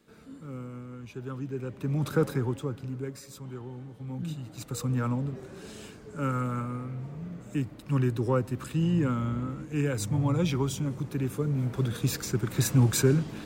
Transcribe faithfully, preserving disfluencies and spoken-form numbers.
Euh, j'avais envie d'adapter Mon Traître et Retour à Quilibex, qui sont des romans qui, qui se passent en Irlande, euh, et dont les droits étaient pris. Euh, et à ce moment-là, j'ai reçu un coup de téléphone d'une productrice qui s'appelle Christine Rouxel,